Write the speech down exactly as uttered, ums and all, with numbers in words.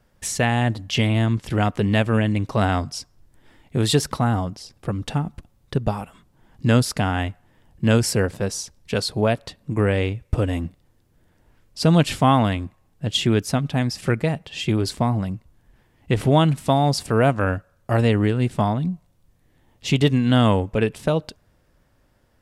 sad jam throughout the never-ending clouds. It was just clouds from top to bottom. No sky, no surface, just wet, gray pudding. So much falling that she would sometimes forget she was falling. If one falls forever, are they really falling? She didn't know, but it felt